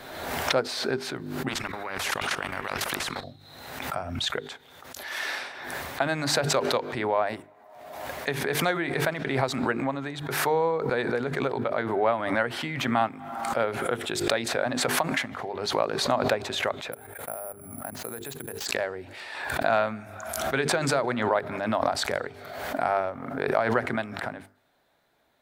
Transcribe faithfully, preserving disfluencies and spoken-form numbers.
That's it's a reasonable way of structuring a relatively small um, script. And then the setup.py. If if nobody, if anybody hasn't written one of these before, they, they look a little bit overwhelming. They're a huge amount of, of just data, and it's a function call as well. It's not a data structure, um, and so they're just a bit scary. Um, but it turns out when you write them, they're not that scary. Um, I recommend kind of